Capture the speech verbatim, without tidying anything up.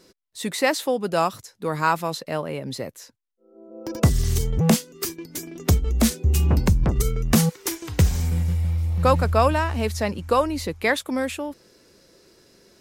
Succesvol bedacht door Havas L E M Z. Coca-Cola heeft zijn iconische kerstcommercial